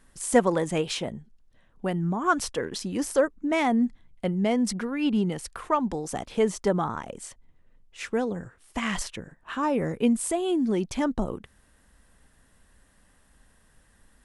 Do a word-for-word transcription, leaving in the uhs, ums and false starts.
civilization. When monsters usurp men, and men's greediness crumbles at his demise. Shriller, faster, higher, insanely tempoed.